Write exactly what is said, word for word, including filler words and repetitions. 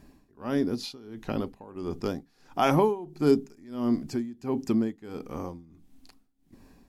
right? That's uh, kind of part of the thing. I hope that, you know, to, to hope to make a, um,